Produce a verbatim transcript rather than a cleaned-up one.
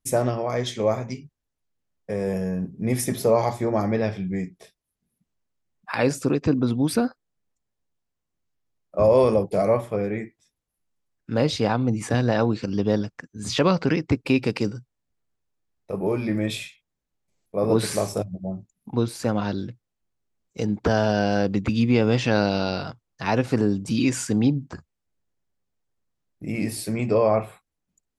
سنة هو عايش لوحدي. آه، نفسي بصراحة في يوم أعملها في البيت. عايز طريقة البسبوسة؟ اه لو تعرفها يا ريت. ماشي يا عم، دي سهلة أوي، خلي بالك شبه طريقة الكيكة كده. طب قول لي ماشي. لا ده تطلع بص سهلة يعني. بص يا معلم، انت بتجيب يا باشا، عارف الدقيق السميد؟ دي السميد اه عارفه.